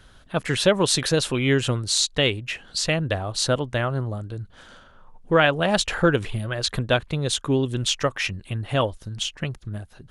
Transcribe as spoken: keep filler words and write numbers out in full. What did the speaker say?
After several successful years on the stage, Sandow settled down in London, where I last heard of him as conducting a school of instruction in health and strength method.